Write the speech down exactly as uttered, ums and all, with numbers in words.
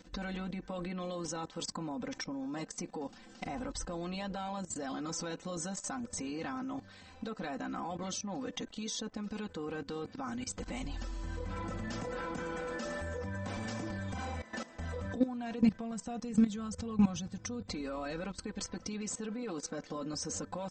Toro ljudi poginulo u zatvorskom obračunu u Meksiku. Evropska unija dala zeleno svetlo za sankcije Iranu. Do kraja dana oblačno, uveče kiša, temperatura do dvanaest stepeni. U narednih pola sata između ostalog možete čuti o evropskoj perspektivi Srbije u svetlu odnosa sa Kosovom,